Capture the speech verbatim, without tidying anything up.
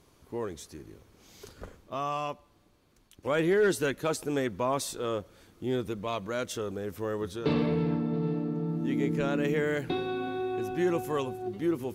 recording studio. Uh, right here is that custom-made Boss uh, unit that Bob Bradshaw made for it, which uh, you can kind of hear. It's beautiful, beautiful